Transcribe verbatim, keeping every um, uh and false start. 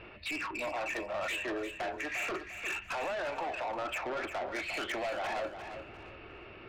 基础印花税呢是百分之四，海外人购房呢，除了是百分之四之外呢，还